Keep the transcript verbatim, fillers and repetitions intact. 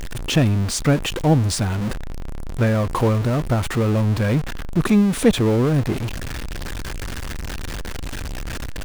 chains stretched on the sand. They are coiled up after a long day, looking fitter already.